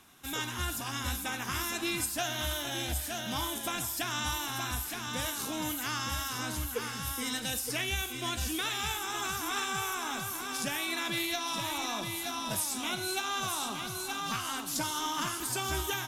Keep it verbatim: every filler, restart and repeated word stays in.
من از ازل حدیث مفصل بخونم این قصه مجمل زینبیا بسم الله